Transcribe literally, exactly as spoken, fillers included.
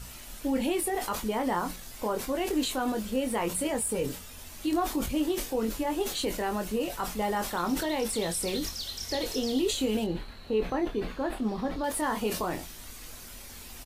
पुढे जर आपल्याला कॉर्पोरेट विश्वामध्ये जायचे असेल किंवा कुठेही कोणत्याही क्षेत्रामध्ये आपल्याला काम करायचे असेल तर इंग्लिश येणे हे पण तितकंच महत्त्वाचं आहे. पण